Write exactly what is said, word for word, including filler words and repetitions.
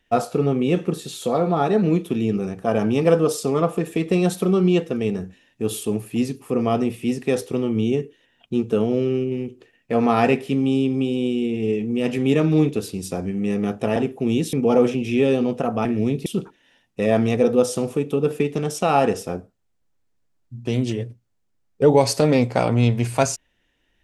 A astronomia por si só é uma área muito linda, né, cara? A minha graduação ela foi feita em astronomia também, né? Eu sou um físico formado em física e astronomia, então é uma área que me, me, me admira muito, assim, sabe? Me, me atrai com isso, embora hoje em dia eu não trabalhe muito, isso, é, a minha graduação foi toda feita nessa área, sabe? Entendi. Eu gosto também, cara. Me, me fascina.